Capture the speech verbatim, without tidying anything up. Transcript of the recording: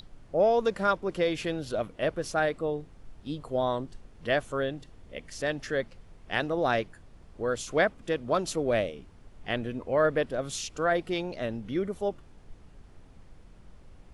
All the complications of epicycle, equant, deferent, eccentric, and the like were swept at once away, and an orbit of striking and beautiful